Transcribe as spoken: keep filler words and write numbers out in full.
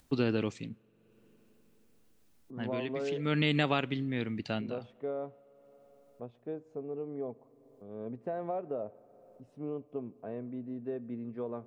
Bu da eder o film. Hani böyle bir Vallahi film örneği ne var bilmiyorum bir tane daha. başka başka sanırım yok. Ee, bir tane var da ismini unuttum. IMDb'de birinci olan